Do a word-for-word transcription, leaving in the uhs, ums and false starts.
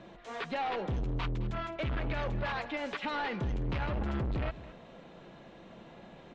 Yo, if I go back in time, yo.